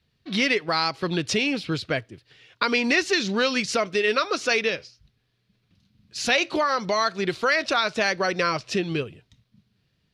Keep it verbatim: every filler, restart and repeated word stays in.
get it, Rob, from the team's perspective. I mean, this is really something, and I'm going to say this. Saquon Barkley, the franchise tag right now is ten million dollars.